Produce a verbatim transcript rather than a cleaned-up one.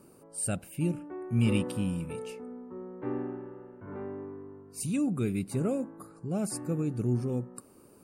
Сапфир Мерикиевич. С юга ветерок, ласковый дружок,